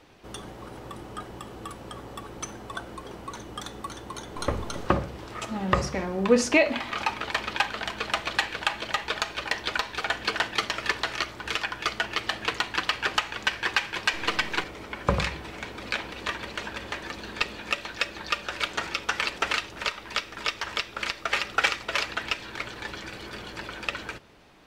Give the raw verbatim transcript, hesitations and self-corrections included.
I'm just going to whisk it.